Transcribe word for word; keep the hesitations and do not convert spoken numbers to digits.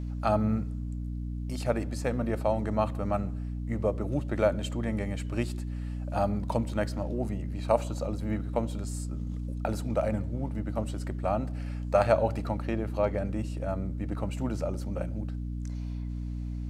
Ähm, ich hatte bisher immer die Erfahrung gemacht, wenn man über berufsbegleitende Studiengänge spricht, ähm, kommt zunächst mal, oh, wie, wie schaffst du das alles, wie bekommst du das alles unter einen Hut, wie bekommst du das geplant? Daher auch die konkrete Frage an dich, ähm, wie bekommst du das alles unter einen Hut?